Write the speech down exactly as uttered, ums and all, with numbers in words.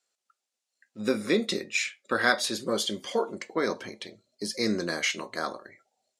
The vintage, perhaps his most important oil painting, is in the National Gallery.